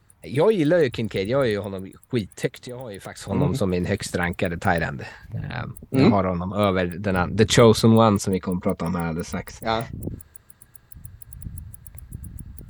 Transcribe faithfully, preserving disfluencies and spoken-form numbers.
Jag gillar ju Kincaid. Jag är ju honom skithögt. Jag har ju faktiskt honom mm. som min högst rankade tight end. Mm. Jag har honom över den här, The Chosen One som vi kommer att prata om här alldeles strax. Ja.